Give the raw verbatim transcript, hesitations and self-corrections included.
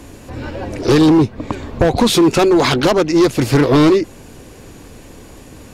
علمي وكسنتن وحقبض إيه في الفرعوني